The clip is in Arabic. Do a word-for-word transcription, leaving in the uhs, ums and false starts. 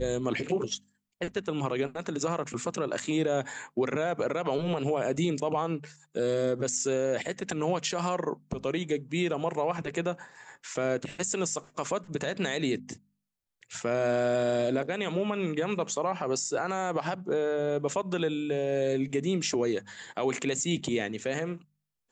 ملحوظ. حته المهرجانات اللي ظهرت في الفتره الاخيره والراب الراب عموما هو قديم طبعا، بس حته ان هو اتشهر بطريقه كبيره مره واحده كده، فتحس ان الثقافات بتاعتنا عليت. فالاغاني عموما جامده بصراحه، بس انا بحب بفضل القديم شويه او الكلاسيكي، يعني فاهم.